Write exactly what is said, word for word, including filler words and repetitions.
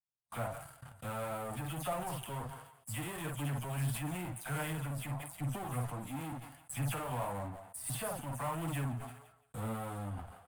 э, ввиду того, что деревья были повреждены короедом типографом и ветровалом. Сейчас мы проводим э,